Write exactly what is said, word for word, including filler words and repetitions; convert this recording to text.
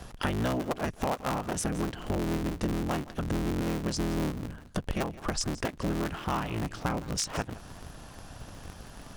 I know what I thought of as I went home in the dim light of the newly risen moon, the pale crescent that glimmered high in a cloudless heaven.